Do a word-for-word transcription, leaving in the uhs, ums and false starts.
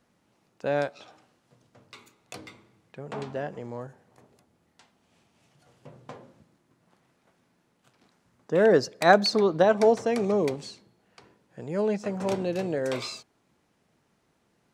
That. Don't need that anymore. There is absolute, that whole thing moves. And the only thing holding it in there is